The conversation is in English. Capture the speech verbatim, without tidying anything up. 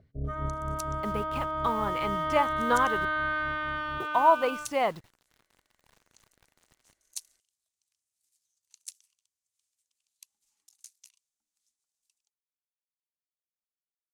And they kept on, and Death nodded to all they said.